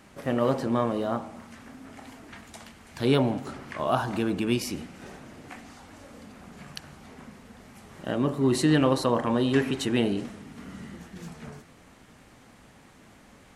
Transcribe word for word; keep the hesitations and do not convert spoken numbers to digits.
wuxuu nooga tilmaamayaa tayamumka oo ah gabagabaysiga markuu weysadii nooga soo warramay iyo wixii jabinayay